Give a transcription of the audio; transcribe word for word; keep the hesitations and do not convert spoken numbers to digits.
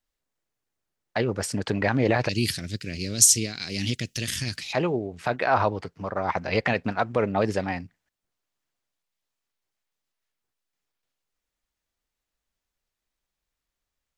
ايوه بس نوتنجهام هي لها تاريخ على فكرة، هي بس هي يعني هي كانت تاريخها حلو، وفجأة هبطت مرة واحدة. هي كانت من اكبر النوادي زمان.